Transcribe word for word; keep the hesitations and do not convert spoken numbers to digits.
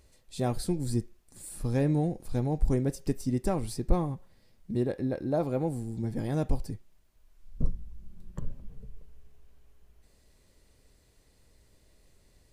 J'ai l'impression que vous êtes vraiment, vraiment problématique. Peut-être qu'il est tard, je sais pas. Hein. Mais là, là, là, vraiment, vous, vous m'avez rien apporté.